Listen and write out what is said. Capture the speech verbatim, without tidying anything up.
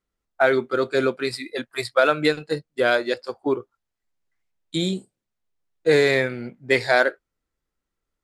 algo, pero que lo, princi- el principal ambiente ya, ya está oscuro. Y eh, dejar